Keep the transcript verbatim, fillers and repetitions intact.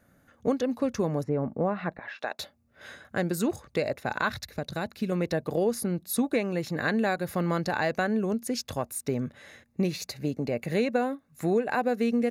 und im Kulturmuseum Oaxaca-Stadt. Ein Besuch der etwa acht Quadratkilometer großen, zugänglichen Anlage von Monte Alban lohnt sich trotzdem. Nicht wegen der Gräber, wohl aber wegen der